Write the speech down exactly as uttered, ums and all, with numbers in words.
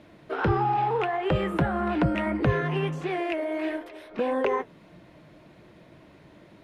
Always on that night shift, but I